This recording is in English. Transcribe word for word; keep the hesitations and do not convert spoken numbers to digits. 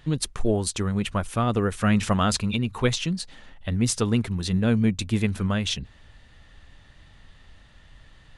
Moments paused during which my father refrained from asking any questions, and Mister Lincoln was in no mood to give information.